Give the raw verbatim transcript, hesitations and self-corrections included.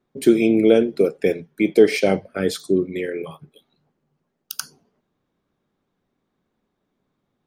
to England to attend Petersham High School near London.